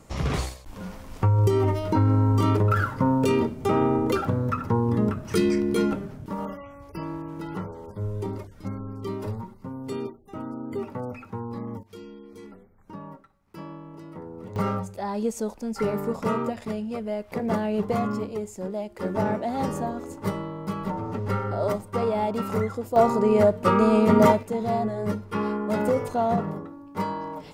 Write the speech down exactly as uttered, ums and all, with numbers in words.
Sta je 's ochtends weer vroeg op, daar ging je wekker, maar je bedje is zo lekker warm en zacht. Of ben jij die vroege vogel die op en neer loopt te rennen op de trap?